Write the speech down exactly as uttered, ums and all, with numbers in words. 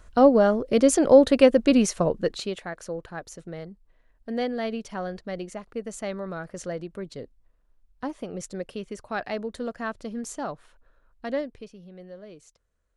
Oh well, it isn't altogether Biddy's fault that she attracts all types of men. And then Lady Tallant made exactly the same remark as Lady Bridget. I think Mister Macheath is quite able to look after himself. I don't pity him in the least.